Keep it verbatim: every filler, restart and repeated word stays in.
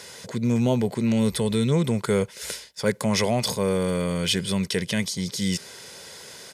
Beaucoup de mouvements, beaucoup de monde autour de nous. Donc, euh, c'est vrai que quand je rentre, euh, j'ai besoin de quelqu'un qui... qui